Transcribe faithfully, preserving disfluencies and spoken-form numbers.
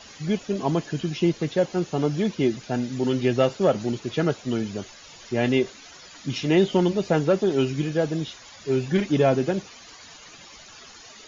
Üzgünsün ama kötü bir şey seçersen sana diyor ki sen bunun cezası var. Bunu seçemezsin o yüzden. Yani işin en sonunda sen zaten özgür iraden özgür iradeden